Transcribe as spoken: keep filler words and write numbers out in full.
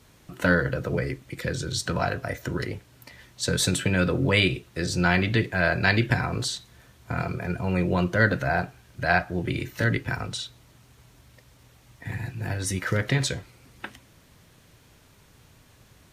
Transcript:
third of the weight because it's divided by three. So since we know the weight is ninety, uh, ninety pounds, um, and only one third of that, that will be thirty pounds. And that is the correct answer.